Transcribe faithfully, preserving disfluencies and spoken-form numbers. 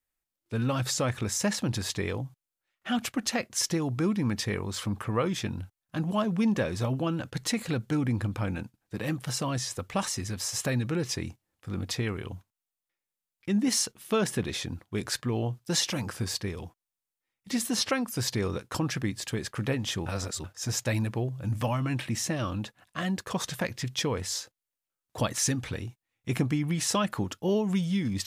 the life cycle assessment of steel, how to protect steel building materials from corrosion, and why windows are one particular building component that emphasises the pluses of sustainability for the material. In this first edition, we explore the strength of steel. It is the strength of steel that contributes to its credential as a sustainable, environmentally sound and cost-effective choice. Quite simply, it can be recycled or reused